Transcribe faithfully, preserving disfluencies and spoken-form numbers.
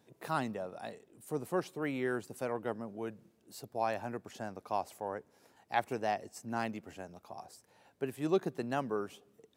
Kind of. I, for the first three years, the federal government would supply one hundred percent of the cost for it. After that, it's ninety percent of the cost. But if you look at the numbers,